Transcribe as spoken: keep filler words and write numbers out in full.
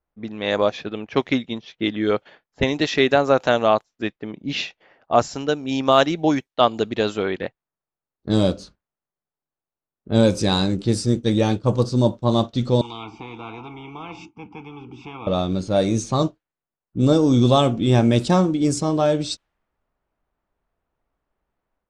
bilmeye başladım. Çok ilginç geliyor. Seni de şeyden zaten rahatsız ettim. İş aslında mimari boyuttan da biraz öyle. Evet. Evet yani kesinlikle yani kapatılma panoptikonlar şeyler ya da mimari şiddet dediğimiz bir şey var abi. Mesela insan ne uygular yani mekan bir insana dair bir